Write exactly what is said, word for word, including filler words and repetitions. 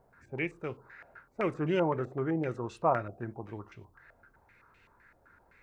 sredstev, saj ocenjujemo, da Slovenija zaostaja na tem področju.